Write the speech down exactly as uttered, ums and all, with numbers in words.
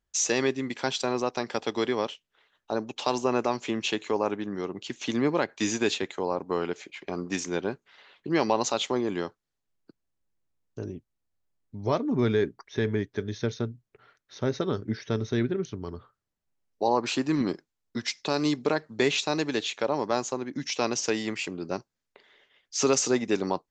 Sevmediğim birkaç tane zaten kategori var. Hani bu tarzda neden film çekiyorlar bilmiyorum ki filmi bırak dizi de çekiyorlar böyle fi- yani dizileri. Bilmiyorum bana saçma geliyor. Yani var mı böyle sevmediklerini istersen saysana. Üç tane sayabilir misin bana? Valla bir şey diyeyim mi? Üç taneyi bırak beş tane bile çıkar ama ben sana bir üç tane sayayım şimdiden. Sıra sıra gidelim